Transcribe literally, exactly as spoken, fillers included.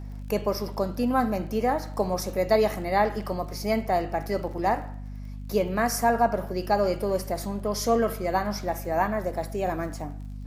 que por sus continuas mentiras como secretaria general y como presidenta del Partido Popular, quien más salga perjudicado de todo este asunto son los ciudadanos y las ciudadanas de Castilla-La Mancha.